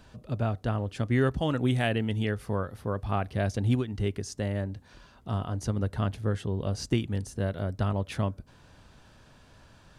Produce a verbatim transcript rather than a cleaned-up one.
about Donald Trump. Your opponent, we had him in here for, for a podcast, and he wouldn't take a stand uh, on some of the controversial uh, statements that uh, Donald Trump